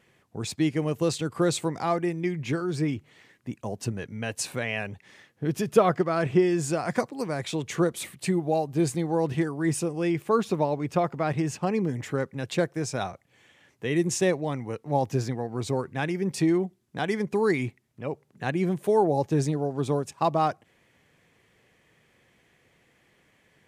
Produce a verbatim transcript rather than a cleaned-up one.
We're speaking with listener Chris from out in New Jersey, the ultimate Mets fan, to talk about his uh, a couple of actual trips to Walt Disney World here recently. First of all, we talk about his honeymoon trip. Now check this out. They didn't stay at one Walt Disney World resort, not even two, not even three. Nope, not even four Walt Disney World resorts. How about